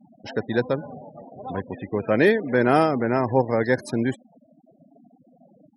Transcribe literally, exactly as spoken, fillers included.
Eskatiletan, bai kotikoetane, bena, bena hor agertzen duz.